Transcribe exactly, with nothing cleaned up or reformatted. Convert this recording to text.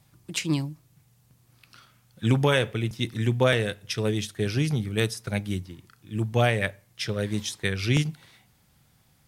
учинил. Любая, полити... Любая человеческая жизнь является трагедией. Любая человеческая жизнь